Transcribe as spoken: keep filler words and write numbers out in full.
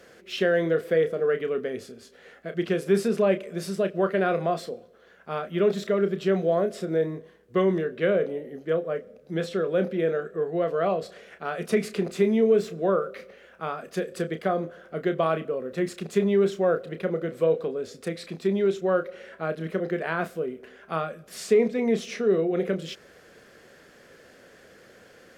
sharing their faith on a regular basis. Uh, because this is like this is like working out a muscle. Uh, you don't just go to the gym once and then boom, you're good. You're built like Mister Olympian or, or whoever else. Uh, it takes continuous work uh, to, to become a good bodybuilder. It takes continuous work to become a good vocalist. It takes continuous work uh, to become a good athlete. Uh, same thing is true when it comes to